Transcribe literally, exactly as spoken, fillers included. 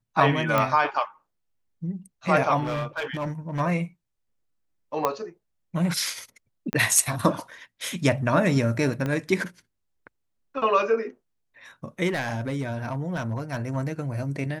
thay Ông á vì là nha. hai thằng Ừ, hay hai là thằng ông ờ, thay vì ông, ông nói đi. ông nói trước đi. Nói là sao? Dành nói bây giờ kêu người ta nói chứ. Ông nói trước đi. Ý là bây giờ là ông muốn làm một cái ngành liên quan tới công nghệ thông tin á,